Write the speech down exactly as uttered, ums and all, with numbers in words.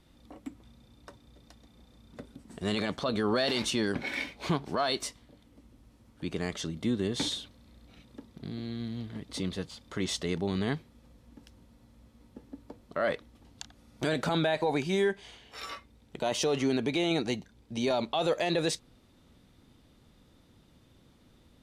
And then you're going to plug your red into your right. We can actually do this. Mm, it seems that's pretty stable in there. Alright. I'm going to come back over here. Like I showed you in the beginning, the, the um, other end of this